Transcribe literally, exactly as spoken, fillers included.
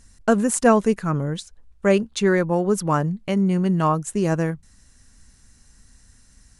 Of the stealthy comers, Frank Cheeryble was one and Newman Noggs the other.